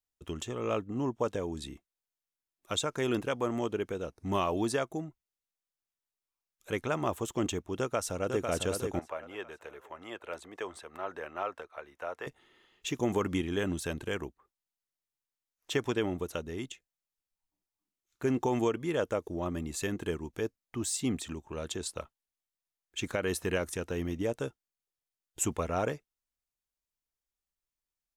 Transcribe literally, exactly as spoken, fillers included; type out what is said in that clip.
celălalt nu-l poate auzi. Așa că el întreabă în mod repetat: mă auzi acum? Reclama a fost concepută ca să arate că această companie de telefonie transmite un semnal de înaltă calitate și convorbirile nu se întrerup. Ce putem învăța de aici? Când convorbirea ta cu oamenii se întrerupe, tu simți lucrul acesta. Și care este reacția ta imediată? Supărare?